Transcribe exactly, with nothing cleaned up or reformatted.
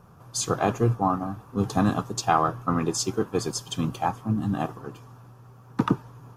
Sir Edred Warner, Lieutenant of the Tower, permitted secret visits between Catherine and Edward.